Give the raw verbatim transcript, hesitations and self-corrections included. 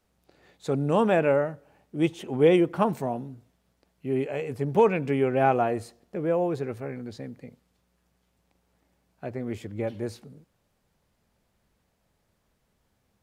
So no matter which where you come from, you, it's important to you realize that we're always referring to the same thing. I think we should get this